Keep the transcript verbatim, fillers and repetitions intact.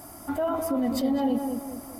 Sulle ceneri